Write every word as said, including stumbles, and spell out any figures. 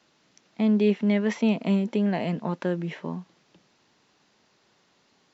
and they've never seen anything like an otter before